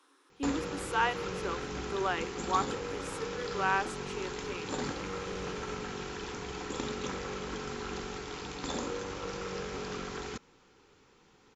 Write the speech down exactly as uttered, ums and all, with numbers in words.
He was beside himself with delight, watching his silver glass of champagne.